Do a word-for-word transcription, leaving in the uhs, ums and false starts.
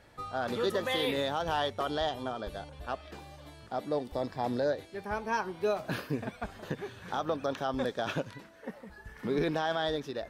อ่านี่คือจังสีเนี่ยเขาทายตอนแรกเนาะเลยก็ครับอัพลงตอนคำเลยจะทำท่าเยอะอัพลงตอนคำเลยก็มืออื่นทายมาจังสีแหละ